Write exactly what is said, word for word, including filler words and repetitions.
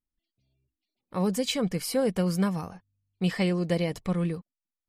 «Вот зачем ты все это узнавала?» Михаил ударяет по рулю.